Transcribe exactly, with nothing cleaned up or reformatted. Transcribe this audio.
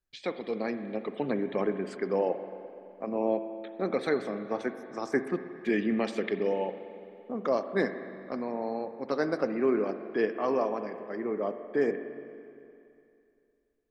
したことないんで、なんかこんなん言うとあれですけど、あの、なんかさよさん挫折、挫折って言いましたけど、なんかね、あの、お互いの中にいろいろあって、合う合わないとかいろいろあって、